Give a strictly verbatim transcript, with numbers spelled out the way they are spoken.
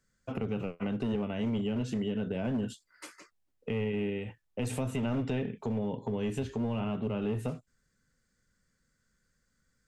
pero que realmente llevan ahí millones y millones de años. Eh, es fascinante, como, como dices, como la naturaleza